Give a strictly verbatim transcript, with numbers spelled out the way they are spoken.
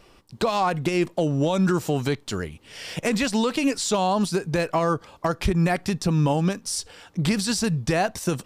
God gave a wonderful victory. And just looking at Psalms that, that are, are connected to moments gives us a depth of,